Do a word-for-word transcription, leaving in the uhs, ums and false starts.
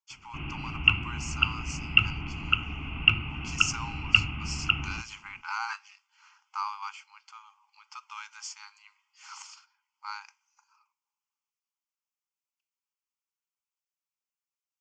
tipo, tomando proporção, assim, vendo que o que são os, os titãs de verdade, tal, eu acho muito, muito doido esse anime. Mas,